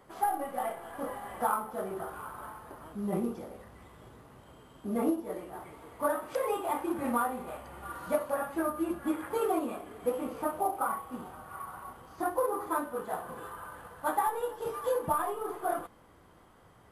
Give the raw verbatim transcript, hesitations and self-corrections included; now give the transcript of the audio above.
सब मिल जाए तो काम चलेगा, नहीं चलेगा, नहीं चलेगा। करप्शन एक ऐसी बीमारी है, जब करप्शन होती है दिखती नहीं है लेकिन सबको काटती है, सबको नुकसान पहुंचाती है, पता नहीं किसकी बारी उस करप्शन